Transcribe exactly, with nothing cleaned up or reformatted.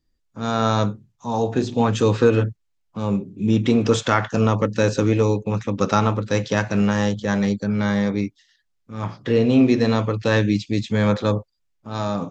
Office पहुंचो, फिर meeting तो स्टार्ट करना पड़ता है, सभी लोगों को मतलब बताना पड़ता है क्या करना है क्या नहीं करना है। अभी ट्रेनिंग भी देना पड़ता है बीच बीच में, मतलब